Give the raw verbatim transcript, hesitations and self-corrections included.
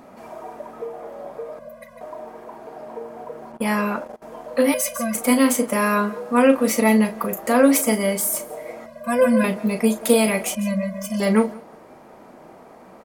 ja üheskoos täna seda valgusrännakut alustades palun, et me kõik keeraksime nüüd selle nupu